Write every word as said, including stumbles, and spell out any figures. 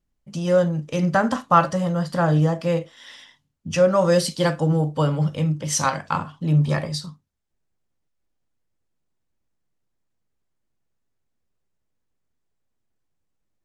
Metido en, en tantas partes de nuestra vida que yo no veo siquiera cómo podemos empezar a limpiar eso.